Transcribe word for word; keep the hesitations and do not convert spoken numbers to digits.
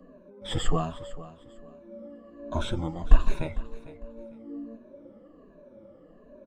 Ce soir, en ce moment parfait,